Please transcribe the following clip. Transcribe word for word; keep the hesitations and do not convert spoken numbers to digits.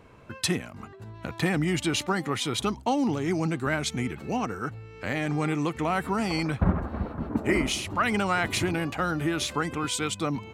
Tim. Now, Tim used his sprinkler system only when the grass needed water and when it looked like rain. He sprang into action and turned his sprinkler system